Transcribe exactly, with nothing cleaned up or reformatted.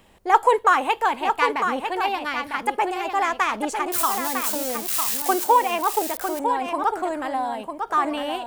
แล้วคุณปล่อยให้เกิดเหตุการณ์แบบนี้ขึ้นได้ยังไงคะจะเป็นยังไงก็แล้วแต่ดิฉันขอเงินคืนคุณพูดเองว่าคุณจะคืนเงินคุณก็คืนมาเลยตอนนี้